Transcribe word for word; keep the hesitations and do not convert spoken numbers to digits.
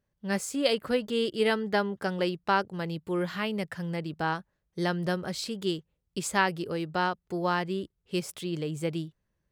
ꯉꯁꯤ ꯑꯩꯈꯣꯏꯒꯤ ꯏꯔꯝꯗꯝ ꯀꯪꯂꯩꯄꯥꯛ ꯃꯅꯤꯄꯨꯔ ꯍꯥꯏꯅ ꯈꯪꯅꯔꯤꯕ ꯂꯝꯗꯝ ꯑꯁꯤꯒꯤ ꯏꯁꯥꯒꯤ ꯑꯣꯏꯕ ꯄꯨꯋꯥꯔꯤ ꯍꯤꯁꯇ꯭ꯔꯤ ꯂꯩꯖꯔꯤ꯫